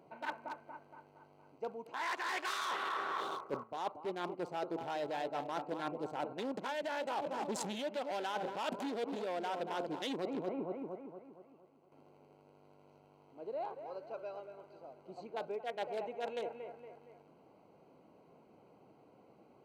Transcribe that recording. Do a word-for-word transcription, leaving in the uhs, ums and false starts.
जब उठाया जाएगा तो बाप के नाम के साथ उठाया जाएगा, माँ के नाम के साथ नहीं उठाया जाएगा। इसलिए कि औलाद बाप की होती है, औलाद माँ की नहीं होती। समझ रहे? बहुत अच्छा पैगाम है मुफ्ती साहब। किसी का बेटा डकैती कर ले